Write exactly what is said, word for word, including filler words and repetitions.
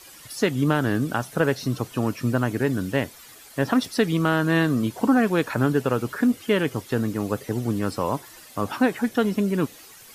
삼십 세 미만은 아스트라 백신 접종을 중단하기로 했는데 삼십 세 미만은 이 코로나십구에 감염되더라도 큰 피해를 겪지 않는 경우가 대부분이어서 어, 혈전이 생기는